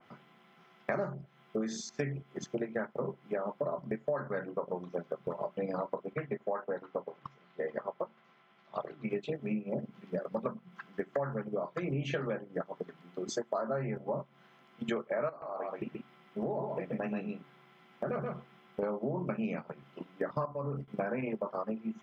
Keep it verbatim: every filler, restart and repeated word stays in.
है ना। तो इससे इसके लिए क्या करो, यहाँ पर आप डिफॉल्ट वैल्यू का प्रोविजन कर दो। आपने यहाँ पर देखिए डिफॉल्ट वैल्यू का प्रोविजन किया है, यहाँ पर R D H A V है डी आर, मतलब डिफॉल्ट वैल्यू आपने इनिशियल वैल्यू यहाँ पर लिखी। तो इससे फायदा ये हुआ कि जो एरर आ रही थी वो नहीं है ना, वो नहीं आ रही। तो यहाँ पर मैंने ये बताने की